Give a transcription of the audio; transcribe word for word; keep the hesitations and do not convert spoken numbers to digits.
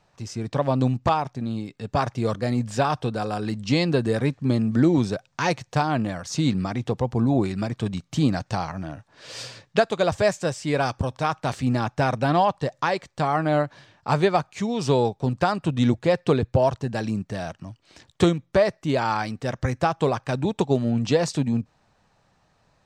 si ritrovano un party, party organizzato dalla leggenda del rhythm and blues Ike Turner, sì, il marito, proprio lui, il marito di Tina Turner. Dato che la festa si era protratta fino a tarda notte, Ike Turner aveva chiuso con tanto di lucchetto le porte dall'interno. Tom Petty ha interpretato l'accaduto come un gesto di un